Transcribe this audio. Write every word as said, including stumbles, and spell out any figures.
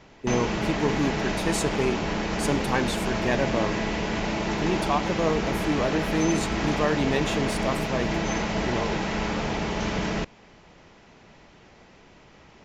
you know, people who participate sometimes forget about. Can you talk about a few other things? You've already mentioned stuff like, you know,